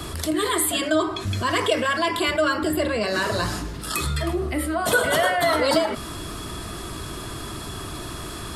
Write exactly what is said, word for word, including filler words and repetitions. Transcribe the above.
¿Qué andan haciendo? Van a quebrar la candle antes de regalarla. It smells good. Huele